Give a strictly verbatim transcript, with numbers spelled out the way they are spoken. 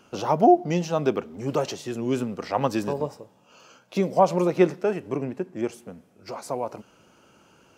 жабу мен үшін андай бір неудача сезім, өзім бір жаман сезінетін. Кейін Қуаныш мырза келдік та, бір күн бүйтеді, вирусмен жасап жатырмын.